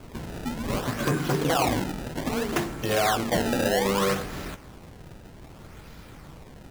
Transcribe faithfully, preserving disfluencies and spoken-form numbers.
Yeah, I'm